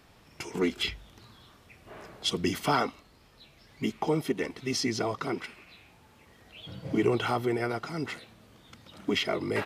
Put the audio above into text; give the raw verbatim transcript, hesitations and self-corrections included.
to reach. So be firm, be confident. This is our country. We don't have any other country. We shall make